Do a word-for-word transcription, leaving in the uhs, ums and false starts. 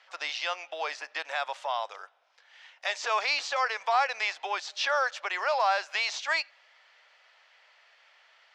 for these young boys that didn't have a father. And so he started inviting these boys to church, but he realized these street